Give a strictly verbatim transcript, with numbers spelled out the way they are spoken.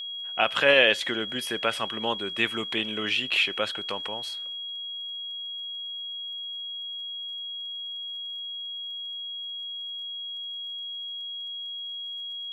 Après, est-ce que le but c'est pas simplement de développer une logique? Je sais pas ce que t'en penses.